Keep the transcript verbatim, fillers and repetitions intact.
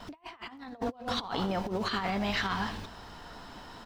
ได้ค่ะถ้างั้นรบกวนขออีเมลคุณลูกค้าได้ไหมคะ